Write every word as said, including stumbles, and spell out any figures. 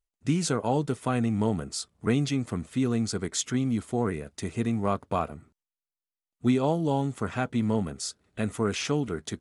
These are all defining moments, ranging from feelings of extreme euphoria to hitting rock bottom. We all long for happy moments, and for a shoulder to